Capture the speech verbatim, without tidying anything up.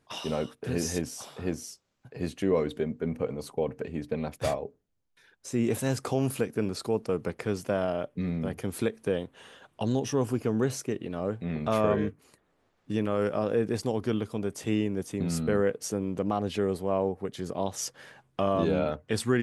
you know, oh, his his his his duo has been been put in the squad, but he's been left out. See, if there's conflict in the squad though, because they're mm. they're conflicting, I'm not sure if we can risk it. You know, mm, um, true. You know, uh, it, it's not a good look on the team, the team mm. spirits, and the manager as well, which is us. Um, yeah, it's really